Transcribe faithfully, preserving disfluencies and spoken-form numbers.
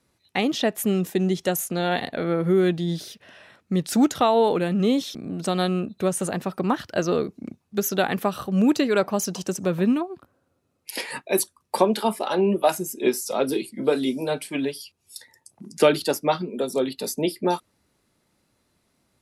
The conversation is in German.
einschätzen, finde ich das eine äh, Höhe, die ich mir zutraue oder nicht, sondern du hast das einfach gemacht. Also bist du da einfach mutig oder kostet dich das Überwindung? Es kommt drauf an, was es ist. Also ich überlege natürlich, soll ich das machen oder soll ich das nicht machen?